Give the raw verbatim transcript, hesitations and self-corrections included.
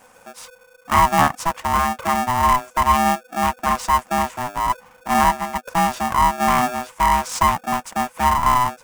I'm not such a long time alive that I make myself miserable, and under the pleasure of man whose very sight makes me feel old.